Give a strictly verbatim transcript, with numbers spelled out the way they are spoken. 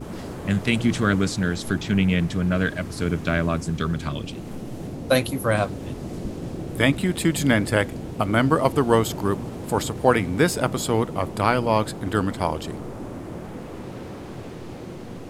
And thank you to our listeners for tuning in to another episode of Dialogues in Dermatology. Thank you for having me. Thank you to Genentech, a member of the Roast Group, for supporting this episode of Dialogues in Dermatology.